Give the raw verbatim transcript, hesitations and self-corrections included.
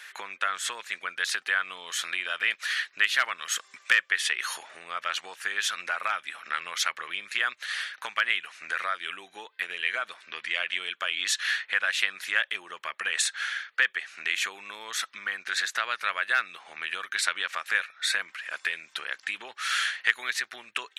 Con tan só cincuenta e sete anos de idade, deixábanos Pepe Seijo, unha das voces da radio na nosa provincia, compañeiro de Radio Lugo e delegado do diario El País e da axencia Europa Press. Pepe deixounos mentres estaba traballando, o mellor que sabía facer, sempre atento e activo, e con ese punto